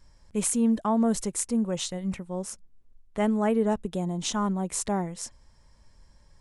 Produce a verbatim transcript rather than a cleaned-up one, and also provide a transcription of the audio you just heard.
They seemed almost extinguished at intervals, then lighted up again and shone like stars.